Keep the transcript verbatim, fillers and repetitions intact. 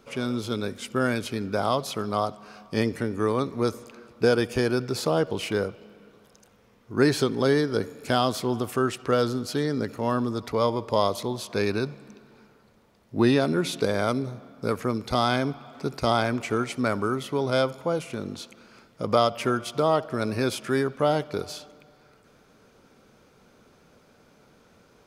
and experiencing doubts are not incongruent with dedicated discipleship. Recently, the Council of the First Presidency and the Quorum of the Twelve Apostles stated, "We understand that from time to time church members will have questions about church doctrine, history, or practice.